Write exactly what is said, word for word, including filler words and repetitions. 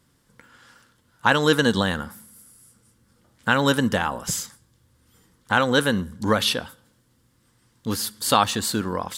I don't live in Atlanta. I don't live in Dallas. I don't live in Russia with Sasha Sudarovs.